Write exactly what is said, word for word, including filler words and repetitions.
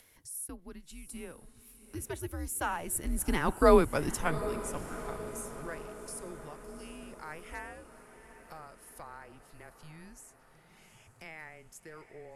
So what did you do? Especially for his size, and he's going to outgrow it by the time like summer comes. Right. So luckily, I have uh, five nephews, and they're all